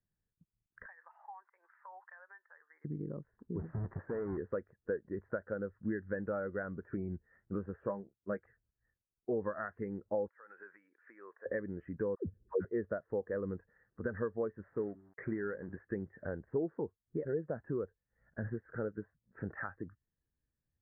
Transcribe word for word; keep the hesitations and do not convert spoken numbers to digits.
kind of a haunting folk element I really, really love. Yeah. Which is to say, it's like that. It's that kind of weird Venn diagram between, you know, there's a strong, like, overarching alternative-y feel to everything that she does. There is that folk element, but then her voice is so clear and distinct and soulful. Yeah, there is that to it, and it's just kind of this fantastic